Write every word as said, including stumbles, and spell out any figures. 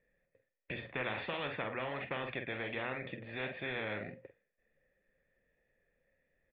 Puis c'était la sœur de sa blonde, je pense, qui était végane, qui disait, tu sais, euh,